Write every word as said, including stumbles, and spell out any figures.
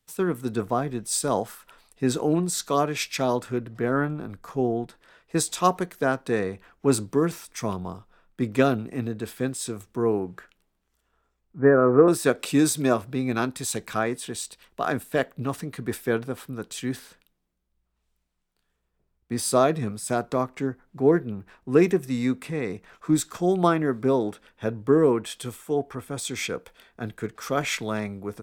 author of The Divided Self, his own Scottish childhood barren and cold, his topic that day was birth trauma, begun in a defensive brogue. There are those who accuse me of being an anti-psychiatrist, but in fact nothing could be further from the truth. Beside him sat Doctor Gordon, late of the U K, whose coal miner build had burrowed to full professorship and could crush Lang with